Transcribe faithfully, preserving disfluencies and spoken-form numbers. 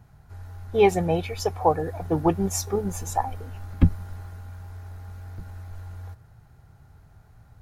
He is a major supporter of the Wooden Spoon Society.